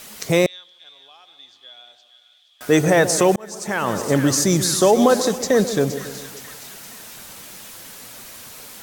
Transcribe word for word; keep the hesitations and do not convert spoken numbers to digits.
Cam, and a lot of these guys, they've had so much talent and received so much attention